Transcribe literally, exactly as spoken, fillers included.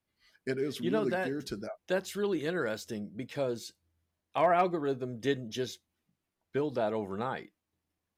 It is you really know, that, geared to that. That's really interesting because our algorithm didn't just build that overnight.